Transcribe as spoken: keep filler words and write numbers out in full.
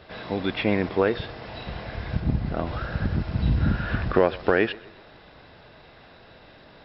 hold the chain in place. So, cross brace.